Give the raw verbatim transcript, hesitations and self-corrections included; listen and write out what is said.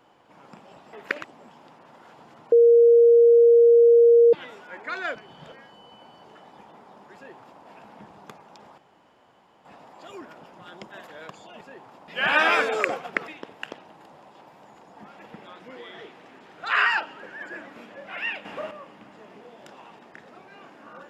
Callum! Yes! Yes! Ah!